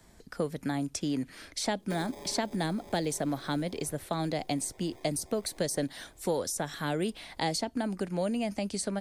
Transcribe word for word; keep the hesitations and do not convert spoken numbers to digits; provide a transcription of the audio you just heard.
COVID nineteen. Shabnam, Shabnam Balisa Mohammed is the founder and, spe- and spokesperson for Sahari. Uh, Shabnam, good morning and thank you so much